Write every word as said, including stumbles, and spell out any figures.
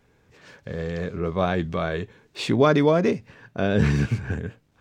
uh, revived by Shiwadi Wadi. Uh,